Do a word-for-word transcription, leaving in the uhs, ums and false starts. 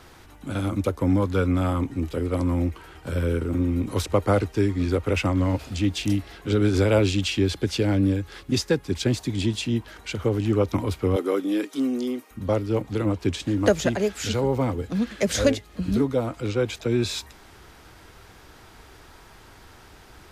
taką modę na tak zwaną ospa party, gdzie zapraszano dzieci, żeby zarazić je specjalnie. Niestety, część z tych dzieci przechodziła tą ospę łagodnie, inni bardzo dramatycznie i matki Dobrze, ale jak przy... żałowały. Mhm. Jak przychodzi... mhm. Druga rzecz to jest